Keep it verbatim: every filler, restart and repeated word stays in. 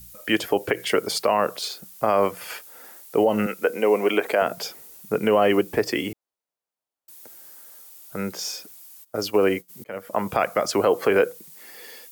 beautiful picture at the start of the one that no one would look at, that no eye would pity. And as Willie kind of unpacked that so helpfully, that